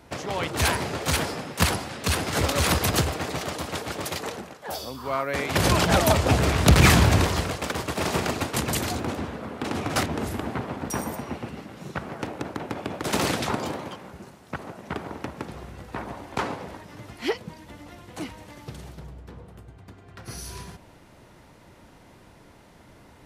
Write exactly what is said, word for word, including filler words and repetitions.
Enjoy that. Don't worry.